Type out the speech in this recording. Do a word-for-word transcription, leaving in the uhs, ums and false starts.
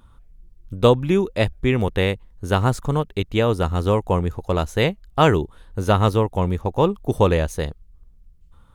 W F পিৰ মতে, জাহাজখনত এতিয়াও জাহাজৰ কৰ্মীসকল আছে আৰু জাহাজৰ কৰ্মীসকল কুশলে আছে।